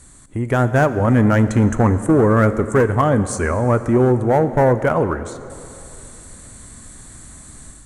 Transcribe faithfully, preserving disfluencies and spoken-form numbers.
He got that one in nineteen twenty-four at the Fred Hines sale at the old Walpole Galleries.